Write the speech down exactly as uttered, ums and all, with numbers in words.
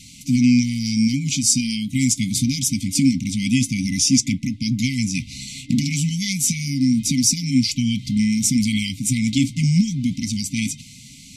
научится украинское государство эффективно противодействовать российской пропаганде. И подразумевается тем самым, что вот, на самом деле официальный Киев и мог бы противостоять